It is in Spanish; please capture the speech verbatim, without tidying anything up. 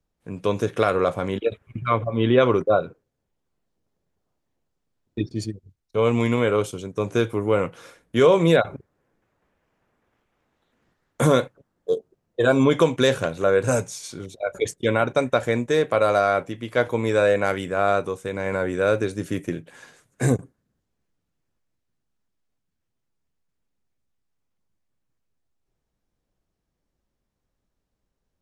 Entonces, claro, la familia es una familia brutal. Sí, sí, sí. Somos muy numerosos. Entonces, pues bueno, yo, mira, eran muy complejas, la verdad. O sea, gestionar tanta gente para la típica comida de Navidad o cena de Navidad es difícil.